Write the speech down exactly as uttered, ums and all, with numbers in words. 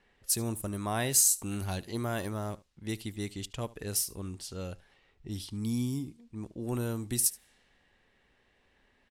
Reaktion von den meisten halt immer, immer wirklich, wirklich top ist und äh, ich nie ohne ein bisschen